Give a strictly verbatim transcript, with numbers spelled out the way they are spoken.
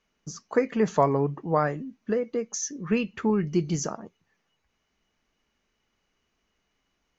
This was quickly followed while Playtex retooled the design.